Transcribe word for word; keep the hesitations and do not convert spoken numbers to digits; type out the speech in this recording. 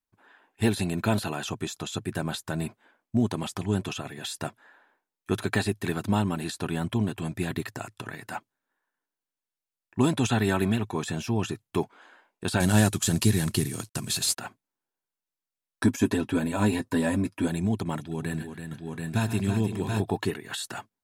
Helsingin kansalaisopistossa pitämästäni muutamasta luentosarjasta, jotka käsittelivät maailmanhistorian tunnetuimpia diktaattoreita. Luentosarja oli melkoisen suosittu ja sain ajatuksen kirjan kirjoittamisesta. Kypsyteltyäni aihetta ja emmittyäni muutaman vuoden, vuoden, vuoden päätin jo luopua koko kirjasta.